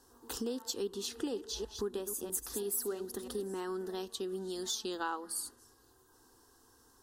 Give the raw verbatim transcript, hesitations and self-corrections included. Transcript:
Cletg ei disch cletg, pudess ins crer suenter ch'il maun dretg ei vegnius schiraus.